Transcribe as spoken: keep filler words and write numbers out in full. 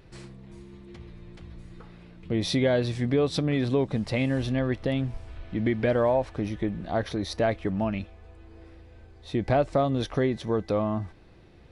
But you see, guys, if you build some of these little containers and everything, you'd be better off because you could actually stack your money. See, a Pathfinder's crate's worth uh